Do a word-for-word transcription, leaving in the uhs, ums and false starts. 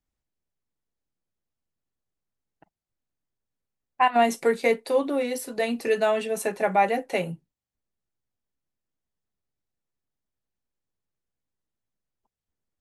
Ah, mas porque tudo isso dentro de onde você trabalha tem.